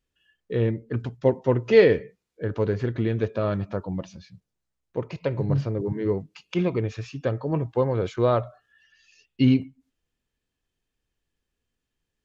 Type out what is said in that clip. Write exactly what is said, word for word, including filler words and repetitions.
Eh, el, por, ¿Por qué el potencial cliente está en esta conversación? ¿Por qué están conversando conmigo? ¿Qué, qué es lo que necesitan? ¿Cómo nos podemos ayudar? Y